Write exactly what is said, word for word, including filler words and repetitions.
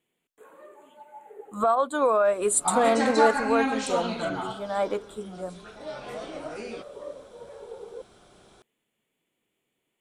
Val-de-Reuil is twinned with Workington in the United Kingdom.